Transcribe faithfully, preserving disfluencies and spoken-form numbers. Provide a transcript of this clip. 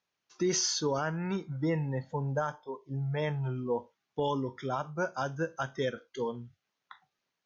Stesso anni venne fondato il Menlo Polo Club ad Atherton.